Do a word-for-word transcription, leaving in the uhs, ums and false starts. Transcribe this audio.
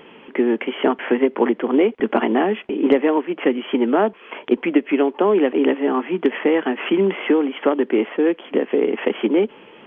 que Christian faisait pour les tournées de parrainage. Il avait envie de faire du cinéma et puis depuis longtemps, il avait, il avait envie de faire un film sur l'histoire de P S E qui l'avait fasciné.